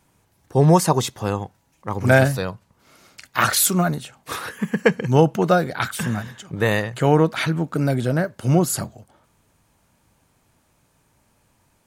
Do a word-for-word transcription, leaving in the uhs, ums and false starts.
보모 사고 싶어요 라고 보내셨어요. 네. 악순환이죠. 무엇보다 악순환이죠. 네. 겨울옷 할부 끝나기 전에 봄옷 사고